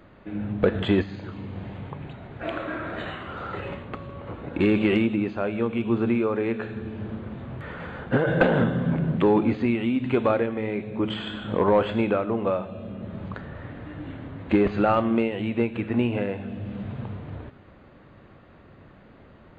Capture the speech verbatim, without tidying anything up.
पच्चीस। एक ईद ईसाइयों की गुजरी और एक तो इसी ईद के बारे में कुछ रोशनी डालूंगा कि इस्लाम में ईदें कितनी हैं।